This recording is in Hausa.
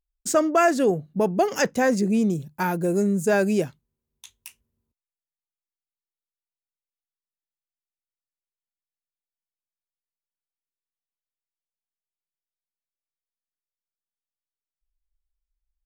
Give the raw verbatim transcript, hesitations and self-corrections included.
Sambajo babban attajiri ne a garin Zaria.